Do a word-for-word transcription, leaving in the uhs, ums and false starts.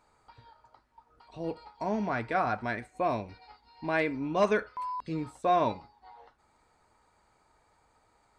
Hold. Oh my god, my phone. My mother-f***ing phone.